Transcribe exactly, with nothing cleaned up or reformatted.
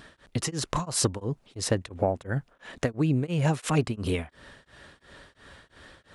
"It is possible," he said to Walter, "that we may have fighting here."